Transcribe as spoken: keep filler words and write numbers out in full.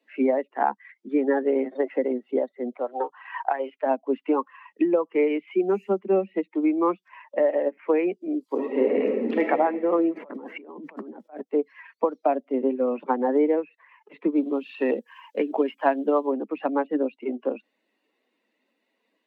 está llena de referencias en torno a esta cuestión. Lo que sí nosotros estuvimos eh, fue pues eh, recabando información, por una parte, por parte de los ganaderos. Estuvimos eh, encuestando, bueno, pues a más de doscientos